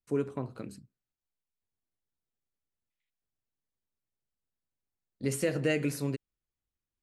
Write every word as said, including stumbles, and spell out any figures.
Il faut le prendre comme ça. Les serres d'aigle sont des